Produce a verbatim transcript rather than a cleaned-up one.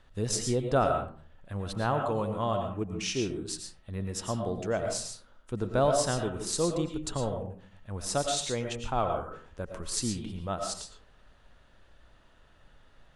This he had done, and was now going on in wooden shoes, and in his humble dress, for the bell sounded with so deep a tone, and with such strange power, that proceed he must.